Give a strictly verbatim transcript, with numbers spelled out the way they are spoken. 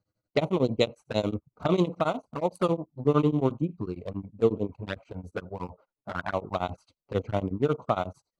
definitely gets them coming to class, but also learning more deeply and building connections that will uh, outlast their time in your class.